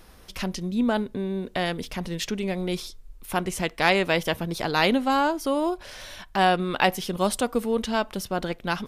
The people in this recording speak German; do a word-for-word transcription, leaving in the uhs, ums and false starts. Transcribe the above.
Ich kannte niemanden, ähm, ich kannte den Studiengang nicht, fand ich es halt geil, weil ich da einfach nicht alleine war, so. Ähm, als ich in Rostock gewohnt habe, das war direkt nach dem